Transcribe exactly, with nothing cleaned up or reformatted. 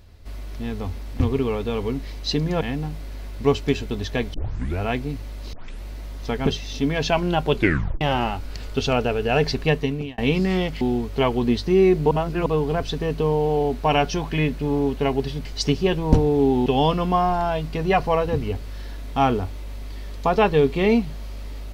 Εδώ, γρήγορα τώρα πολύ. Σημείο ένα, μπρος πίσω το δισκάκι του βιντεαράκι. Θα κάνω σημείωσα αν είναι από ταινία το σαράντα πέντε, αλλά σε ποια ταινία είναι του τραγουδιστή. Μπορείτε να γράψετε το παρατσούκλι του τραγουδιστή, στοιχεία του, το όνομα και διάφορα τέτοια άλλα. Πατάτε OK.